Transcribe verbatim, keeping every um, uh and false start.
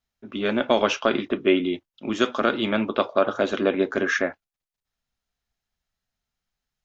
Бияне агачка илтеп бәйли, үзе коры имән ботаклары хәзерләргә керешә.